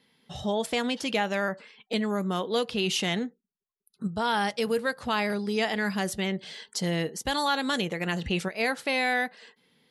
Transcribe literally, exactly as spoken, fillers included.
whole family together in a remote location. But it would require Leah and her husband to spend a lot of money. They're going to have to pay for airfare,